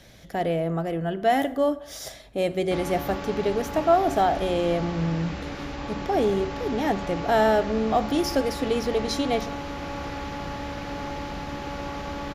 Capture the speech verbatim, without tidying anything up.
cercare magari un albergo e vedere se è fattibile questa cosa e, e poi, poi niente, uh, ho visto che sulle isole vicine